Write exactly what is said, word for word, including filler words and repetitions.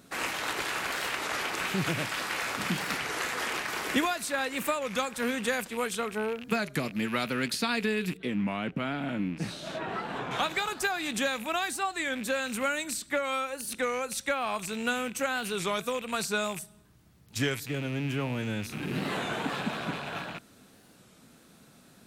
You watch, uh, you follow Doctor Who, Jeff? Do you watch Doctor Who? That got me rather excited in my pants. I've got to tell you, Jeff, when I saw the interns wearing skirts, skirts, scarves and no trousers, I thought to myself, Jeff's going to enjoy this.